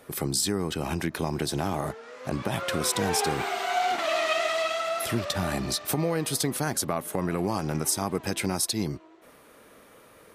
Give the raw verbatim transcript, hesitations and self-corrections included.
from zero to one hundred kilometers an hour and back to a standstill three times. For more interesting facts about Formula One and the Sauber Petronas team,